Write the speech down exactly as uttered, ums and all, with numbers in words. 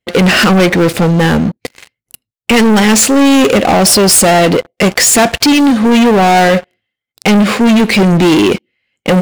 in how I grew from them. And lastly, it also said accepting who you are and who you can be. And